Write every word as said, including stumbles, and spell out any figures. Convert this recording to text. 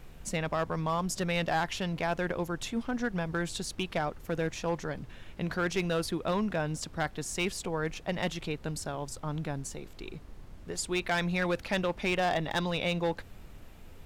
Santa Barbara Moms Demand Action gathered over two hundred members to speak out for their children, encouraging those who own guns to practice safe storage and educate themselves on gun safety. This week I'm here with Kendall Peta and Emily Engel.